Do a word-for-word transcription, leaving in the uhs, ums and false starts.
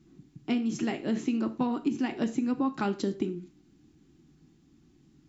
and it's like a Singapore it's like a Singapore culture thing